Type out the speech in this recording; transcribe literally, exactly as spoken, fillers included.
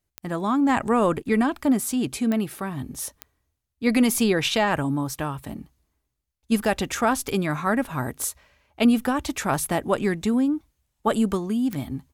And along that road, you're not going to see too many friends. You're going to see your shadow most often. You've got to trust in your heart of hearts, and you've got to trust that what you're doing, what you believe in,